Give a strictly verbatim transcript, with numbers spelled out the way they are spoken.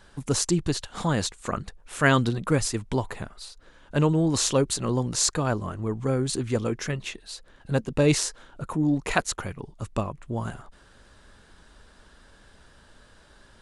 The steepest, highest front frowned an aggressive blockhouse, and on all the slopes and along the skyline were rows of yellow trenches, and at the base a cruel cat's cradle of barbed wire.